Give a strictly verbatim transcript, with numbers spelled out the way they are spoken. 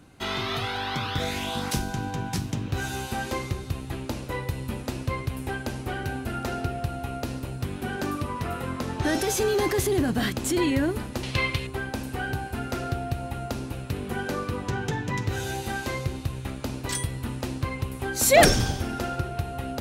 私に任せればバッチリよ。シュッ